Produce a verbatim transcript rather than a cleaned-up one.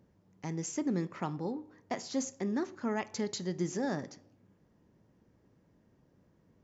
And the cinnamon crumble adds just enough character to the dessert.